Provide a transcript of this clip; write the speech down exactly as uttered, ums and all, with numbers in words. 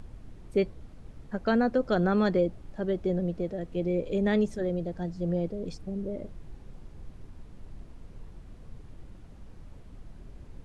ぜ、魚とか生で食べてるの見てただけで、え、何それみたいな感じで見られたりしたんで、